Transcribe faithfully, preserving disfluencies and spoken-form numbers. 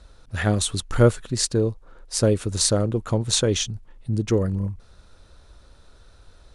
The house was perfectly still, save for the sound of conversation in the drawing-room.